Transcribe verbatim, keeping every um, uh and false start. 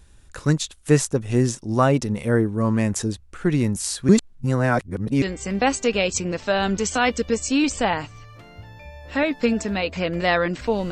clenched fist of his, light and airy romances, pretty and sweet. Agents investigating the firm decide to pursue Seth, hoping to make him their informant.